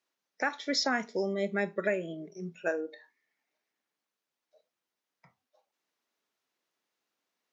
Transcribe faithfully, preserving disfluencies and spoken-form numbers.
That recital made my brain implode.